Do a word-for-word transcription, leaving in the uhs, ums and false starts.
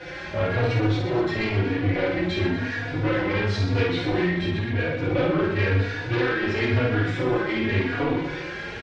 Uh, customers fourteen would be happy to recommend some things for you to do that. The number again there is eight hundred, four eight eight, code.